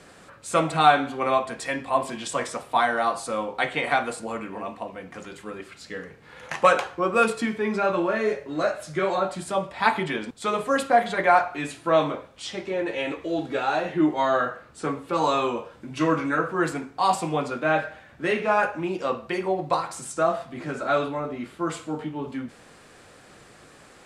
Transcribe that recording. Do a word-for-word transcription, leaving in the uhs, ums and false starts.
sometimes when I'm up to ten pumps, it just likes to fire out, so I can't have this loaded when I'm pumping because it's really scary. But with those two things out of the way, let's go on to some packages. So the first package I got is from Chicken and Old Guy, who are some fellow Georgia Nerfers and awesome ones at that. They got me a big old box of stuff because I was one of the first four people to do